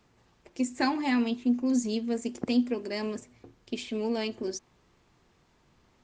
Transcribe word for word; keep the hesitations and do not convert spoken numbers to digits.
que são realmente inclusivas e que têm programas que estimulam a inclusão.